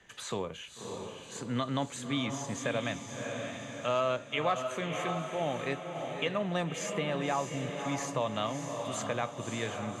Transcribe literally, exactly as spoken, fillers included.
pessoas. Não, não percebi isso, sinceramente. Uh, eu acho que foi um filme bom. Eu, eu não me lembro se tem ali algum twist ou não. Tu se calhar poderias me